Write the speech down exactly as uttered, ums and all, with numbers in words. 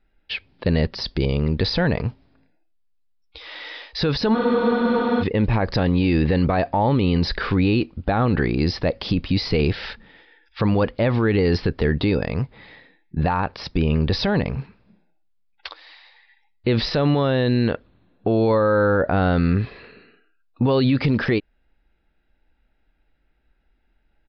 then it's being discerning. So if someone has impact on you, then by all means create boundaries that keep you safe from whatever it is that they're doing. That's being discerning. If someone or, um, well, you can create